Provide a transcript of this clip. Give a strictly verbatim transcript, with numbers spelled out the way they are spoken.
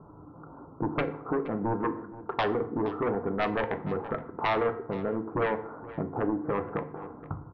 Besides food and beverage outlets, it also has a number of massage parlors and manicure and pedicure shops.